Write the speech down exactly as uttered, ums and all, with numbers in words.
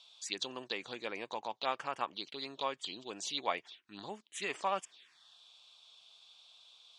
而中東地區嘅另一個國家卡塔亦都應該轉換思維，唔好只係花